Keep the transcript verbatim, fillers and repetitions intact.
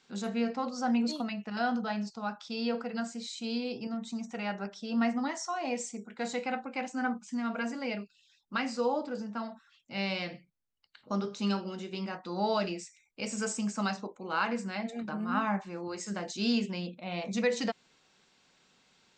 Eu já via todos os amigos Sim. comentando, do Ainda Estou Aqui, eu querendo assistir e não tinha estreado aqui, mas não é só esse, porque eu achei que era porque era cinema, cinema brasileiro. Mas outros, então, é, quando tinha algum de Vingadores, esses assim que são mais populares, né? Tipo da Uhum. Marvel, esses da Disney, é, divertidamente